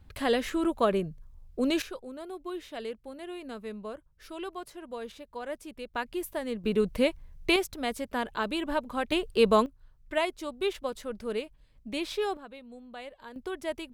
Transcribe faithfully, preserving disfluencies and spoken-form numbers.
খেলা শুরু করেন। ঊনিশশো ঊননব্বই সালের পনেরোই নভেম্বর ষোলো বছর বয়সে করাচিতে পাকিস্তানের বিরুদ্ধে টেস্ট ম্যাচে তাঁর আবির্ভাব ঘটে এবং প্রায় চব্বিশ বছর ধরে দেশীয়ভাবে মুম্বইয়ের আন্তর্জাতিক